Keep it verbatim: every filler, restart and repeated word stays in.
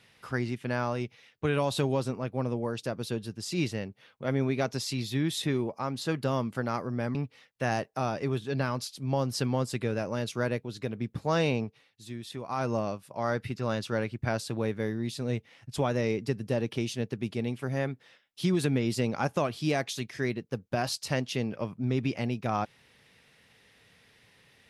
crazy finale, but it also wasn't like one of the worst episodes of the season. I mean, we got to see Zeus, who I'm so dumb for not remembering that uh, it was announced months and months ago that Lance Reddick was going to be playing Zeus, who I love. R I P to Lance Reddick. He passed away very recently. That's why they did the dedication at the beginning for him. He was amazing. I thought he actually created the best tension of maybe any guy